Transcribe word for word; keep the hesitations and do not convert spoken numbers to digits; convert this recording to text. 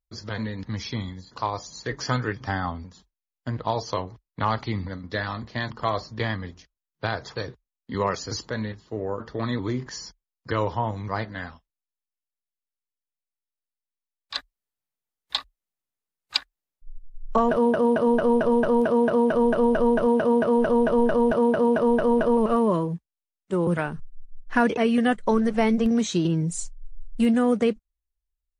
vending machines cost six hundred pounds. And also, knocking them down can cause damage. That's it. You are suspended for twenty weeks. Go home right now. Dora, how dare you not own the vending machines? You know they